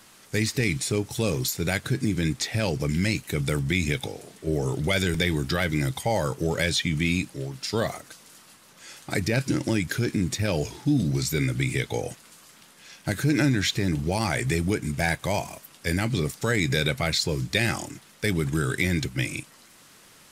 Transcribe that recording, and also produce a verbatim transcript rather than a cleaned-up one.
They stayed so close that I couldn't even tell the make of their vehicle or whether they were driving a car or S U V or truck. I definitely couldn't tell who was in the vehicle. I couldn't understand why they wouldn't back off, and I was afraid that if I slowed down, they would rear end me.